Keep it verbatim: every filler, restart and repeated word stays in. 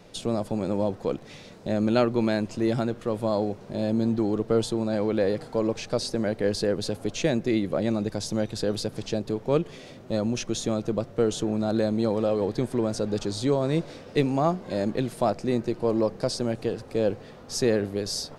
Xru nafu minn huwa wkoll. Mill-argument li ħanippruvaw minduru persuna jew le jekk ikollokx customer care service effiċjenti, iva jien għandi customer care service effiċjenti wkoll, mhux kwistjoni tibgħat persuna lem jew la jew tinfluwenza d-deċiżjoni, imma il-fatt li inti jkollok customer care service